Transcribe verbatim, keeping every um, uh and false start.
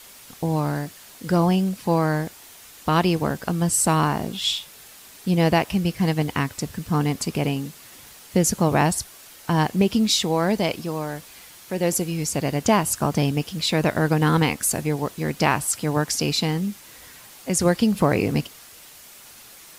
or going for body work, a massage, you know, that can be kind of an active component to getting physical rest. Uh, making sure that you're, for those of you who sit at a desk all day, making sure the ergonomics of your your desk, your workstation is working for you. Make,